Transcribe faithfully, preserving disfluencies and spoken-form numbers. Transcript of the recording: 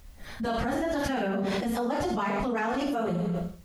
The President of Toto is elected by plurality voting.